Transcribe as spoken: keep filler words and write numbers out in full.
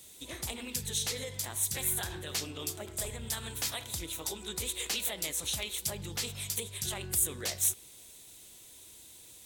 Eine Minute Stille, das Beste an der Runde. Und bei deinem Namen frag ich mich, warum du dich wie vernässt. Wahrscheinlich, weil du richtig scheiße rappst.